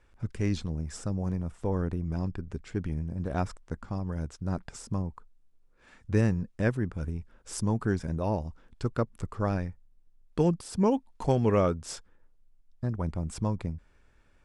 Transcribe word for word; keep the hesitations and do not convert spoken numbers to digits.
Occasionally someone in authority mounted the tribune and asked the comrades not to smoke. Then everybody, smokers and all, took up the cry, "Don't smoke, comrades!" and went on smoking.